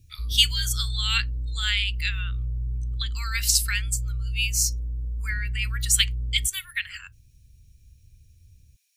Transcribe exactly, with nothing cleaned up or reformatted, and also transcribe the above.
He was a lot like, um, like Arif's friends in the movies, where they were just like, it's never gonna happen.